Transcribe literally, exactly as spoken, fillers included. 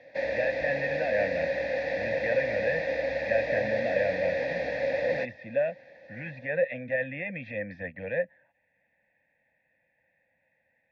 Yelkenlerini ayarlarsın. Rüzgara göre yelkenlerini ayarlarsın. Dolayısıyla rüzgarı engelleyemeyeceğimize göre